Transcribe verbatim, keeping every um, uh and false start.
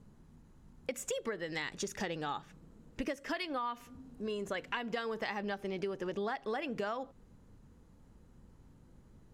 It's deeper than that, just cutting off. Because cutting off means like, I'm done with it, I have nothing to do with it. With let, letting go,